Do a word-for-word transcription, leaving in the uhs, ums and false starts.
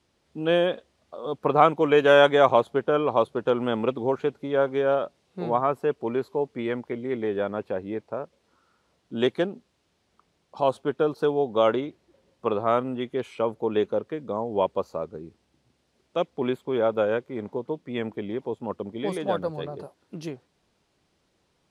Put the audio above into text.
ने प्रधान को ले जाया गया हॉस्पिटल, हॉस्पिटल में मृत घोषित किया गया। वहाँ से पुलिस को पीएम के लिए ले जाना चाहिए था, लेकिन हॉस्पिटल से वो गाड़ी प्रधान जी के शव को लेकर के गांव वापस आ गई। तब पुलिस को याद आया कि इनको तो पीएम के लिए पोस्टमार्टम के लिए ले जाना चाहिए। जी।